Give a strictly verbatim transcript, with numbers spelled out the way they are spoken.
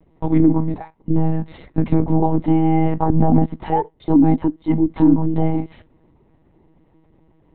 하고 있는 겁니다. 네, 결국 어제 만남에서 타점을 잡지 못한 건데